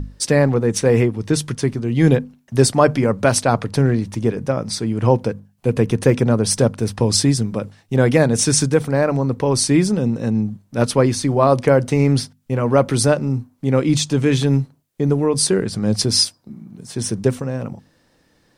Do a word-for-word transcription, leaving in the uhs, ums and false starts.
stand where they'd say, hey, with this particular unit, this might be our best opportunity to get it done. So you would hope that that they could take another step this postseason. But, you know, again, it's just a different animal in the postseason, and, and that's why you see wild card teams, you know, representing, you know, each division in the World Series. I mean, it's just it's just a different animal.